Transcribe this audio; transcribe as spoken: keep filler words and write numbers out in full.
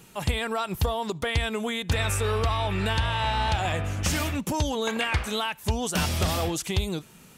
A hand right in front of the band and we danced there all night, shooting pool and acting like fools. I thought I was king of